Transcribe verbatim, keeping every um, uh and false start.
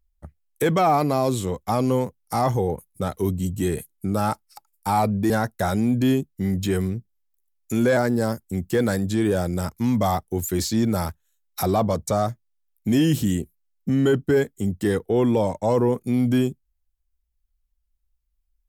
ebe a na-azụ anụ ahụ na ogige na-adị ka ndị njem nleanya nke Naịjirịa na mba ofesi na-alabata n'ihi mmepe nke ụlọ ọrụ ndị